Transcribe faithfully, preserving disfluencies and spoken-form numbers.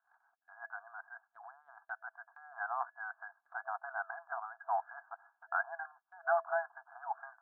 Puis il est venu me dire oui, cette petite fille, alors que celle-ci fréquentait la même garderie que son fils, un lien d'amitié et d'entraide s'est créé au fil